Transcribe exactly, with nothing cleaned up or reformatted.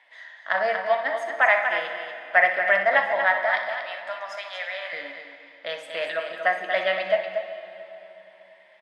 A ver, pónganse para que, para que prenda la fogata y el viento no se lleve el, este, lo que está así, la llamita.